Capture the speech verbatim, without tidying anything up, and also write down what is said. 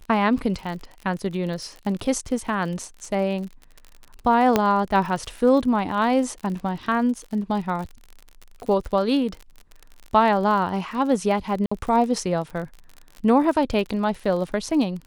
I am content, answered Yunus, and kissed his hands, saying, By Allah, thou hast filled my eyes and my hands and my heart. Quoth Walid, By Allah, I have as yet had no privacy of her, nor have I taken my fill of her singing.